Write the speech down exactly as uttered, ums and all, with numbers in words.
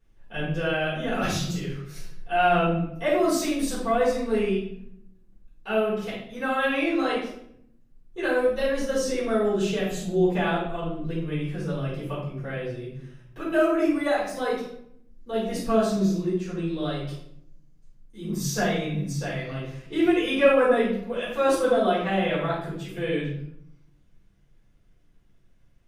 And uh, yeah, as you do. Um, everyone seems surprisingly okay. You know what I mean? Like, you know, there is the scene where all the chefs walk out on Linguini because they're like, you're fucking crazy. But nobody reacts like, like this person is literally like insane, insane. Like, even Ego, when they, at first when they're like, hey, a rat cooked your food.